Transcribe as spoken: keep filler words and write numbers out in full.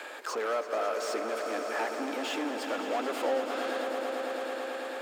clear up a significant acne issue. It's been wonderful.